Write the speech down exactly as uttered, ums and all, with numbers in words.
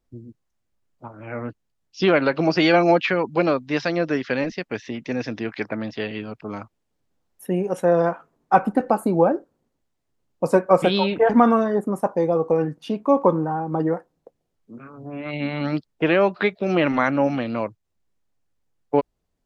Mm, a ver, sí, ¿verdad? Como se llevan ocho, bueno, diez años de diferencia, pues sí, tiene sentido que él también se haya ido a otro lado. Sí, o sea, ¿a ti te pasa igual? O sea, o sea, ¿con qué Sí, hermano eres más apegado? ¿Con el chico o con la mayor? mm, creo que con mi hermano menor.